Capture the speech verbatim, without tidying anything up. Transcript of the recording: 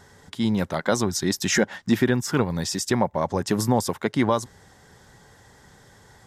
И нет, оказывается, есть еще дифференцированная система по оплате взносов. Какие вас